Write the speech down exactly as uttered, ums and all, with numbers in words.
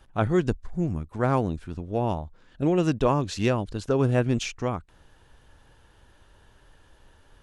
I heard the puma growling through the wall, and one of the dogs yelped as though it had been struck.